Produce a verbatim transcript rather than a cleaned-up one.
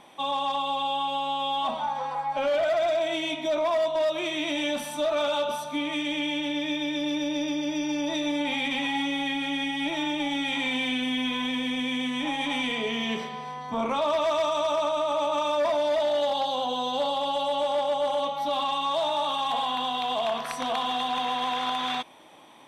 Ej, grobovi srpski,